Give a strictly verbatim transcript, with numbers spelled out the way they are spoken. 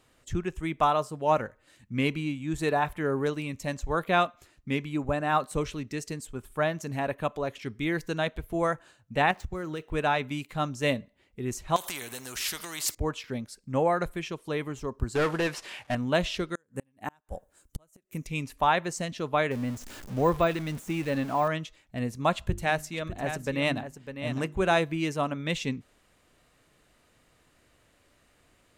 two to three bottles of water. Maybe you use it after a really intense workout. Maybe you went out socially distanced with friends and had a couple extra beers the night before. That's where Liquid I V comes in. It is healthier than those sugary sports drinks, no artificial flavors or preservatives, and less sugar than an apple. Plus, it contains five essential vitamins, more vitamin C than an orange, and as much potassium, potassium as, a banana. as a banana. And Liquid I V is on a mission